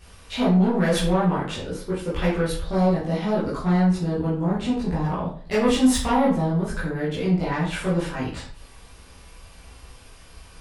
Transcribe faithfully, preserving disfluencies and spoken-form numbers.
She had numerous war marches, which the pipers played at the head of the clansmen when marching to battle, and which inspired them with courage and dash for the fight.